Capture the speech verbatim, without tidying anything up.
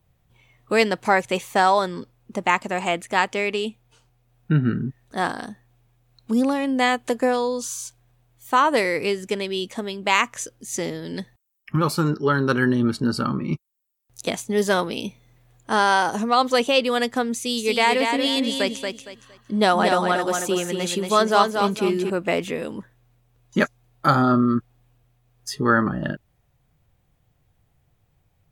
were in the park, they fell and the back of their heads got dirty. Mm-hmm. Uh, we learned that the girl's father is going to be coming back s- soon. We also learned that her name is Nozomi. Yes, Nozomi. Uh, her mom's like, hey, do you want to come see, see your dad, your dad with me? And she's like, like, like, no, no, I don't want to go see him. And then she runs off into, into her bedroom. Yep. Um, let's see, where am I at?